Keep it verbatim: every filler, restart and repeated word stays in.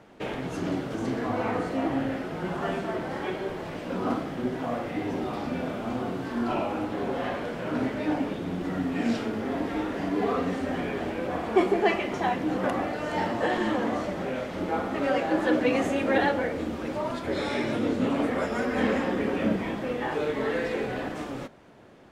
Like a taxi. I feel like that's the biggest zebra ever.